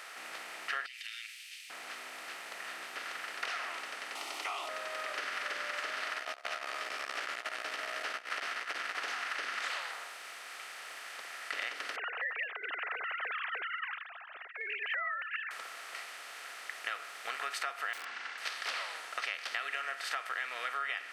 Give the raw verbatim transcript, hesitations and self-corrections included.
Stop for ammo. Okay, now we don't have to stop for ammo ever again.